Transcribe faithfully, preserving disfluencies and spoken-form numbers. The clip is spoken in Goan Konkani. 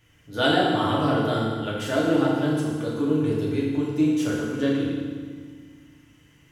जाल्यार महाभारतांत लक्षागृहांतल्यान सुटका करून घेतकीर कुंतीन छठ पुजा केली.